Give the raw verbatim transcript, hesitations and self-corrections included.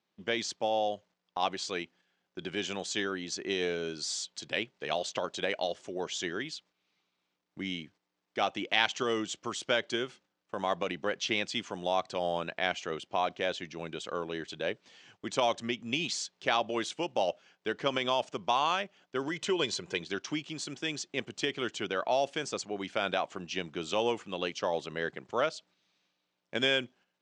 baseball, obviously, the divisional series is today. They all start today, all four series. We got the Astros perspective from our buddy Brett Chansey from Locked On Astros podcast, who joined us earlier today. We talked McNeese, Cowboys football. They're coming off the bye. They're retooling some things. They're tweaking some things, in particular to their offense. That's what we found out from Jim Gazzolo from the Lake Charles American Press. And then